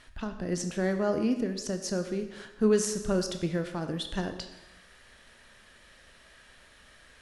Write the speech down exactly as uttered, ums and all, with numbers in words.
Papa isn't very well either, said Sophie, who was supposed to be her father's pet.